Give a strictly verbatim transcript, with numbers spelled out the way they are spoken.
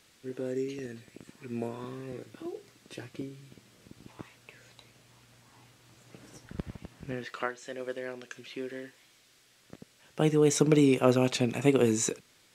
everybody and the mom and oh. Jackie. And there's Carson over there on the computer. By the way, somebody I was watching, I think it was